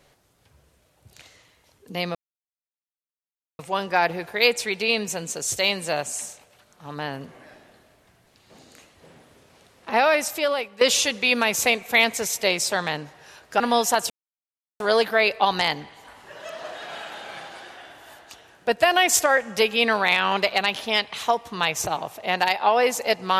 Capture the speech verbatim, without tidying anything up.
In the name of one God who creates, redeems, and sustains us. Amen. I always feel like this should be my Saint Francis Day sermon. Animals, that's really great. Amen. But then I start digging around and I can't help myself. And I always admire